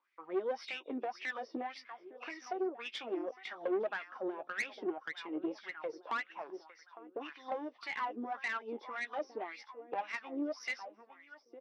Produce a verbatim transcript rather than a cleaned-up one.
Real estate investor listeners, consider reaching out to learn about collaboration opportunities with this podcast. We'd love to add more value to our listeners while having you assist